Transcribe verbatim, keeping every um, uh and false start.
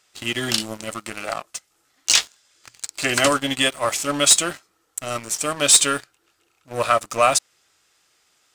heater and you will never get it out. Okay, now we're going to get our thermistor. Um, the thermistor will have a glass